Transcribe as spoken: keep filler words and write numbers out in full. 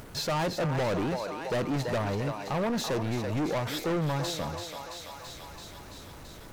Inside a body that is dying, I want to say to you, you are still my son.